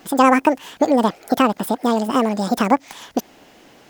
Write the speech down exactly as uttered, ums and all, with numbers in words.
Cenab-ı Hakk'ın müminlere hitap etmesi, yeryüzünüze amanu diye hitabı